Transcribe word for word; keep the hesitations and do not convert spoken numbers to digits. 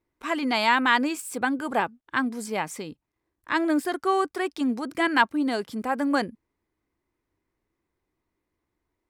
फालिनाया मानो इसेबां गोब्राब आं बुजियासै! आं नोंसोरखौ ट्रेकिं बुट गान्ना फैनो खिन्थादोंमोन!